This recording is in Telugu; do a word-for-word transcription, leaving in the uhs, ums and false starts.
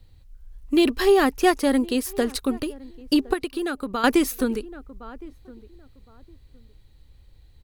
నిర్భయ అత్యాచారం కేసు తలచుకుంటే ఇప్పటికీ నాకు బాధేస్తుంది.